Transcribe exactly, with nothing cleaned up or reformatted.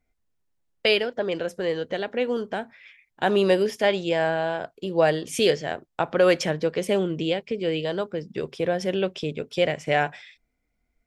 Pero también respondiéndote a la pregunta, a mí me gustaría igual, sí, o sea, aprovechar yo que sé un día que yo diga, no, pues yo quiero hacer lo que yo quiera, sea